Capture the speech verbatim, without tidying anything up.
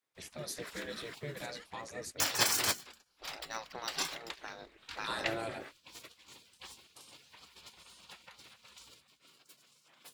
İşte o sektörü çekiyor birazcık fazlası. Yalıtım açtığım muhtemelen. Aynen öyle.